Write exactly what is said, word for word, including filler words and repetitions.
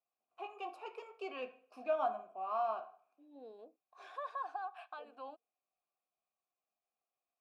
펭귄 퇴근길을 구경하는 거야. 오. 아니 너무